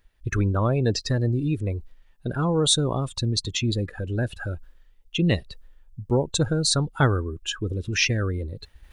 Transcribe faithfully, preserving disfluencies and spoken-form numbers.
Between nine and ten in the evening, an hour or so after Mister Cheesacre had left her, Jeanette brought to her some arrowroot with a little sherry in it,